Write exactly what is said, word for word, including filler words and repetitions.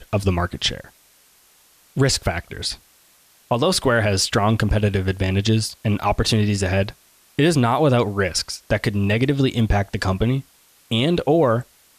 of the market share. Risk factors. Although Square has strong competitive advantages and opportunities ahead, it is not without risks that could negatively impact the company and or